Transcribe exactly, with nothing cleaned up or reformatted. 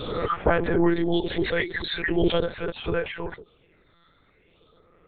I find it really will think I considerable benefits for their children.